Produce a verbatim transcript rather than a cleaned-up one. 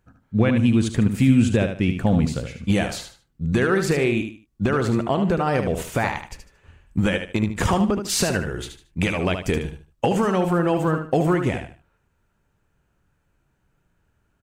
when he was confused at the Comey session. Yes. There is a there is an undeniable fact that incumbent senators get elected over and over and over and over again